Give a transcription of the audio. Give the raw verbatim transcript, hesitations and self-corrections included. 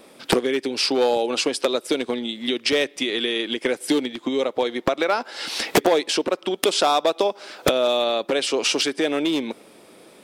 troverete un suo, una sua installazione con gli oggetti e le, le creazioni di cui ora poi vi parlerà, e poi soprattutto sabato eh, presso Société Anonyme